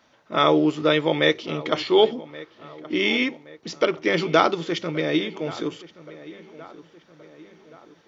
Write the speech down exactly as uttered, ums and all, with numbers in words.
ao uso da Invomec em cachorro. E espero que tenha ajudado vocês também aí com seus